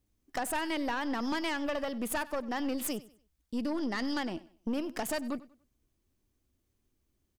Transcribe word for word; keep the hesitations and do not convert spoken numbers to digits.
ಕಸನೆಲ್ಲ ನಮ್ಮನೆ ಅಂಗಳದಲ್ಲಿ ಬಿಸಾಕೋದ್ನ ನಿಲ್ಸಿ. ಇದು ನನ್ ಮನೆ, ನಿಮ್ ಕಸದ್ ಬುಟ್